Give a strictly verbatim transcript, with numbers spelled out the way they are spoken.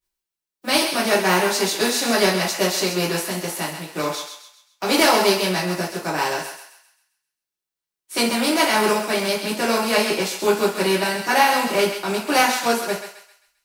Melyik magyar város és ősi magyar mesterségvédő szentje Szent Miklós? A videó végén megmutatjuk a választ. Szinte minden európai nép mitológiai és kultúrkörében találunk egy a Mikuláshoz vagy